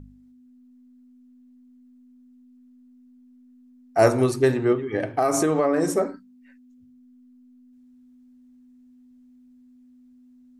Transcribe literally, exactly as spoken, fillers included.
As músicas de meu viver. A seu Valença?